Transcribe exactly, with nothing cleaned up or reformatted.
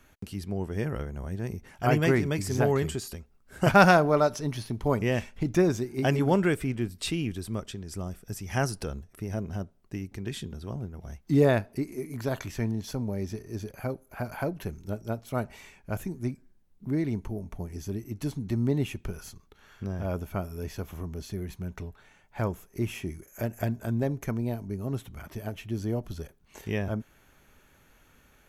think he's more of a hero in a way, don't you? And I he agree, makes, it makes exactly. him more interesting. Well, that's an interesting point. Yeah, he does. It, it, and you wonder if he'd have achieved as much in his life as he has done if he hadn't had the condition as well, in a way. Yeah, exactly. So in some ways, it is it help, helped him. That, that's right. I think the really important point is that it, it doesn't diminish a person. No. Uh, the fact that they suffer from a serious mental health issue, and and and them coming out and being honest about it actually does the opposite. Yeah. Um,